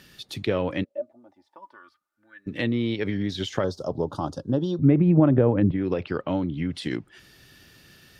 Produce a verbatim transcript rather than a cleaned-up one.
to go and implement these filters when any of your users tries to upload content. Maybe maybe you want to go and do like your own YouTube.